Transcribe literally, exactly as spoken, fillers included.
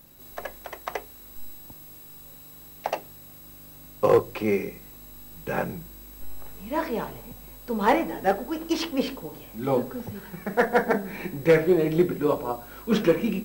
Okay done. मेरा ख्याल है तुम्हारे दादा को कोई इश्क विश्क हो गया। लो डेफिनेटली बिल्लो अपा, उस लड़की की